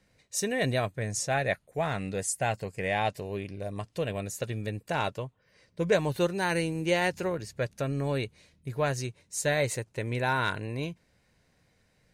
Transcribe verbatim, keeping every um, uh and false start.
Se noi andiamo a pensare a quando è stato creato il mattone, quando è stato inventato, dobbiamo tornare indietro rispetto a noi di quasi sei sette mila anni